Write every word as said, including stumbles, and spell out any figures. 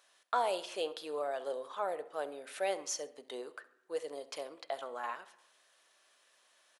I think you are a little hard upon your friend, said the Duke, with an attempt at a laugh.